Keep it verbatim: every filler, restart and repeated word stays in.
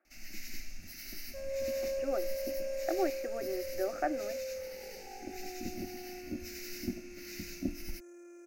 Джой, с тобой сегодня у тебя выходной.